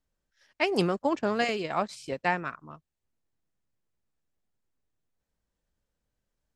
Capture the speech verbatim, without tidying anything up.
哎，你们工程类也要写代码吗？